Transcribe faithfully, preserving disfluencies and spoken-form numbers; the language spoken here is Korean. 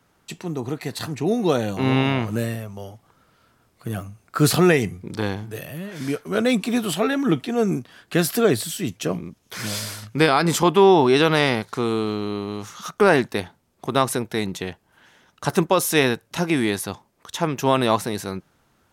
십 분도 그렇게 참 좋은 거예요. 음. 네, 뭐 그냥 그 설레임. 네. 네. 연예인끼리도 설렘을 느끼는 게스트가 있을 수 있죠. 네. 네, 아니 저도 예전에 그 학교 다닐 때 고등학생 때 이제 같은 버스에 타기 위해서 참 좋아하는 여학생이 있었는데